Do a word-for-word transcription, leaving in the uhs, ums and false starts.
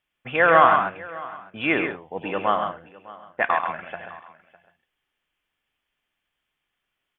From here on, you will be alone, the Alchemist said.